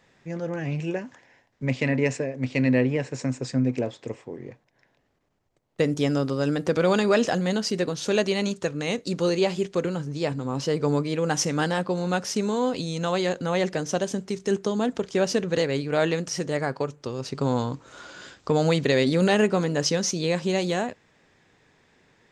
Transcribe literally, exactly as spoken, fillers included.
viviendo en una isla me generaría esa, me generaría esa sensación de claustrofobia. Te entiendo totalmente, pero bueno, igual al menos si te consuela tienen internet y podrías ir por unos días nomás, o sea, hay como que ir una semana como máximo y no vaya, no vaya a alcanzar a sentirte el todo mal porque va a ser breve y probablemente se te haga corto, así como, como muy breve. Y una recomendación, si llegas a ir allá,